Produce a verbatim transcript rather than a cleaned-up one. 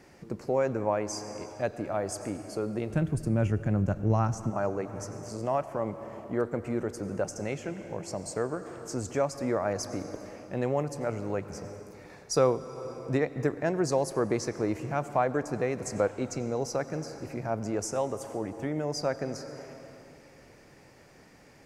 deploy a device at the I S P. So the intent was to measure kind of that last mile latency. This is not from your computer to the destination or some server. This is just to your I S P. And they wanted to measure the latency. So the, the end results were basically, if you have fiber today, that's about eighteen milliseconds. If you have D S L, that's forty-three milliseconds.